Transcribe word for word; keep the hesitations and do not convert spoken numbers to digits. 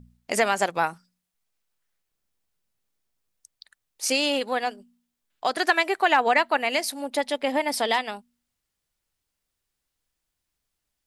Ese es más zarpado. Sí, bueno, otro también que colabora con él es un muchacho que es venezolano.